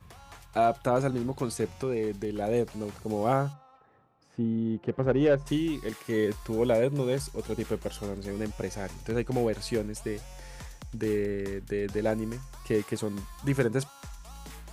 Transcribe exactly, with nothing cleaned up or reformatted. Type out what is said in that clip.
adaptadas al mismo concepto de, de la Death Note, como ah, si, ¿qué pasaría si el que tuvo la Death Note es otro tipo de persona, no sé, un empresario? Entonces hay como versiones de, de, de, del anime que, que son diferentes